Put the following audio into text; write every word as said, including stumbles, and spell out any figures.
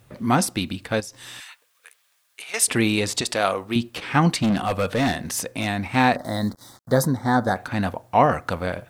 It must be, because history is just a recounting of events and ha- and doesn't have that kind of arc of a